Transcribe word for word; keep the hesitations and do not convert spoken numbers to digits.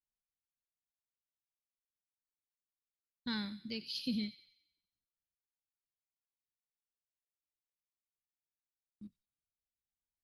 हाँ देखिए।